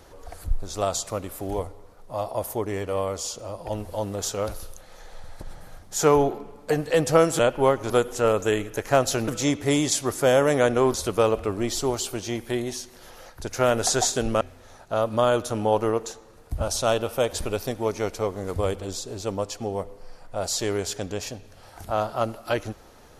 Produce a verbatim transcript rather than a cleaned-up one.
his last twenty-four uh, or forty-eight hours uh, on, on this earth. So in, in terms of network that uh, the, the cancer G Ps referring, I know it's developed a resource for G Ps to try and assist in my, uh, mild to moderate uh, side effects, but I think what you're talking about is, is a much more uh, serious condition. Uh, and I can